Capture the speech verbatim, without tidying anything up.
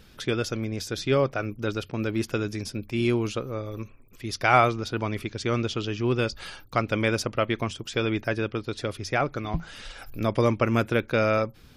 l'acció de l'administració, tant des del punt de vista dels incentius eh, fiscals, de les bonificacions, de les ajudes, com també de la pròpia construcció d'habitatge de protecció oficial, que no, no podem permetre que